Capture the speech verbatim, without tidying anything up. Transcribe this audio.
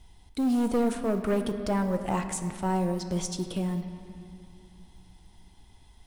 Do ye therefore break it down with axe and fire as best ye can.